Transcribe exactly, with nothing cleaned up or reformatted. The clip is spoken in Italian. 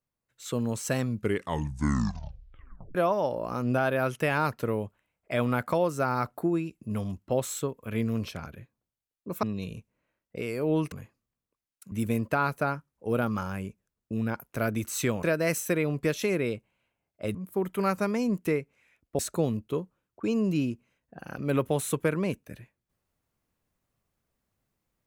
sono sempre al vero. Però andare al teatro è una cosa a cui non posso rinunciare. Lo fa anni e oltre, diventata oramai una tradizione. Oltre ad essere un piacere, è fortunatamente po' sconto, quindi eh, me lo posso permettere.